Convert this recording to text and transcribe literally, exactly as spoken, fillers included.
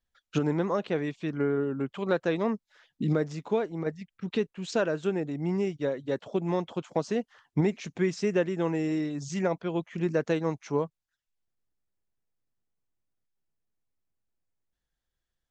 J'en ai même un qui avait fait le, le tour de la Thaïlande. Il m'a dit quoi? Il m'a dit que Phuket, tout ça, la zone, elle est minée, il y a, il y a trop de monde, trop de Français, mais tu peux essayer d'aller dans les îles un peu reculées de la Thaïlande, tu vois.